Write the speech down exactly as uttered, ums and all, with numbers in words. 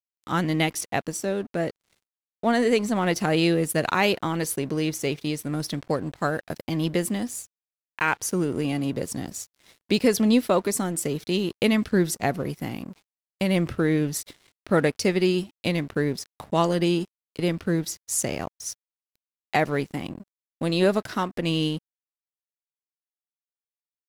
on the next episode, but one of the things I want to tell you is that I honestly believe safety is the most important part of any business, absolutely any business. Because when you focus on safety, it improves everything. It improves productivity, it improves quality, it improves sales, everything. When you have a company